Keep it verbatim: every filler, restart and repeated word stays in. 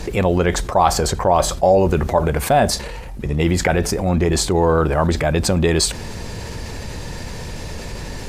analytics process across all of the Department of Defense. I mean, the Navy's got its own data store, the Army's got its own data store.